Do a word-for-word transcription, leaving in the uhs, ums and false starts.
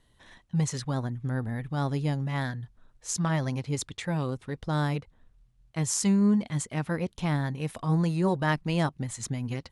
Missus Welland murmured, while the young man, smiling at his betrothed, replied, "As soon as ever it can, if only you'll back me up, Missus Mingott."